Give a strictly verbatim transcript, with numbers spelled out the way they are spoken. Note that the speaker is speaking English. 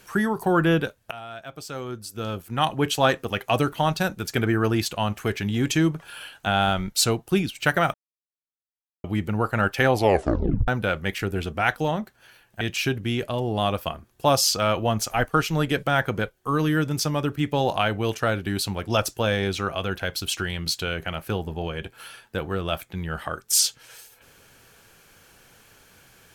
pre-recorded uh, episodes of not Witchlight, but like other content that's going to be released on Twitch and YouTube. Um, so please check them out. We've been working our tails off time to make sure there's a backlog. It should be a lot of fun. Plus, uh, once I personally get back a bit earlier than some other people, I will try to do some like Let's Plays or other types of streams to kind of fill the void that we're left in your hearts.